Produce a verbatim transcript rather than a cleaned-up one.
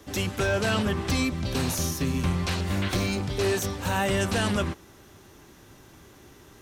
Deeper than the deepest sea, he is higher than the